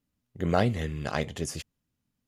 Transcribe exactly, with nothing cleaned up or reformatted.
Gemeinhin eignet es sich